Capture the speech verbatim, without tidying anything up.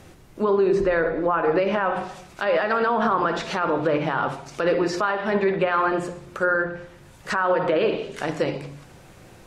will lose their water. They have, I, I don't know how much cattle they have, but it was five hundred gallons per cow a day, I think.